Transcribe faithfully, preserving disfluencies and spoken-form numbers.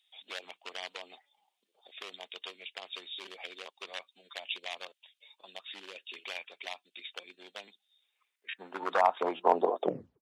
gyermekkorában fölmondta, hogy most Pászai szőlőhelyre, akkor a Munkácsi várat, annak szilvettjét lehetett látni tiszta időben, és mindig oda átra is gondoltunk.